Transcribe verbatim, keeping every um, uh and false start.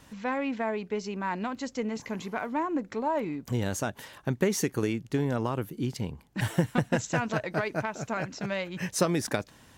very, very busy man, not just in this country, but around the globe. Yes, I, I'm basically doing a lot of eating. That sounds like a great pastime to me. Somebody's got